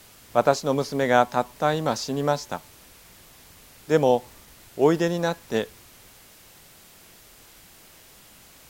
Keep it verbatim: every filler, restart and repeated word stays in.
私の娘がたった今死にました。でもおいでになって